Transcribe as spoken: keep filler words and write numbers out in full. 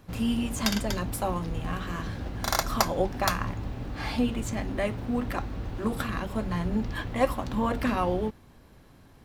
ที่ฉันจะรับซองนี้ค่ะขอโอกาสให้ดิฉันได้พูดกับลูกค้าคนนั้นได้ขอโทษเขา